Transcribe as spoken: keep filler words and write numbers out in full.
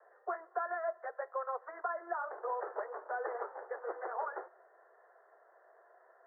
Cuéntale que te conocí bailando, cuéntale que soy mejor.